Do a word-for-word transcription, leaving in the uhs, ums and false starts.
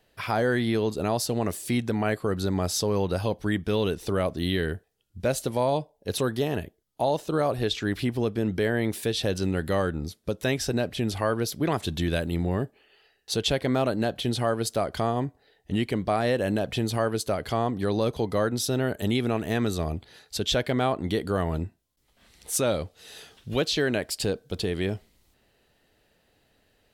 higher yields, and I also want to feed the microbes in my soil to help rebuild it throughout the year. Best of all, it's organic. All throughout history, people have been burying fish heads in their gardens, but thanks to Neptune's Harvest, we don't have to do that anymore. So check them out at neptunes harvest dot com, and you can buy it at neptunes harvest dot com, your local garden center, and even on Amazon. So check them out and get growing. So, what's your next tip, Batavia?